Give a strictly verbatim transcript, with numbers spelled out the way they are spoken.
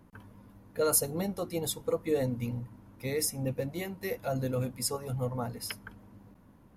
Cada segmento tiene su propio ending, que es independiente al de los episodios normales.